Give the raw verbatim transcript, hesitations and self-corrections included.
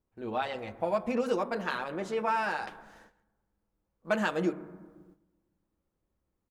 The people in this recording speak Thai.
หรือว่ายังไงเพราะว่าพี่รู้สึกว่าปัญหามันไม่ใช่ว่าปัญหามันอยู่